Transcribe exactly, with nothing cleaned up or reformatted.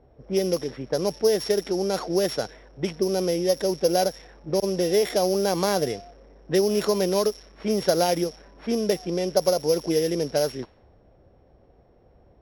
Entiendo que exista. No puede ser que una jueza dicte una medida cautelar donde deja a una madre de un hijo menor sin salario, sin vestimenta para poder cuidar y alimentar a su hijo.